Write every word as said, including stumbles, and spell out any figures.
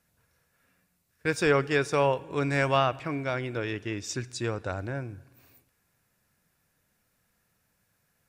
그래서 여기에서 은혜와 평강이 너희에게 있을지어다는